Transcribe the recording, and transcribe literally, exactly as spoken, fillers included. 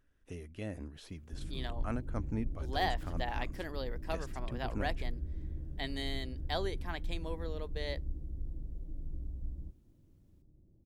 They again received this food, you know, unaccompanied by left those that I couldn't really recover from it without wrecking. And then Elliot kind of came over a little bit.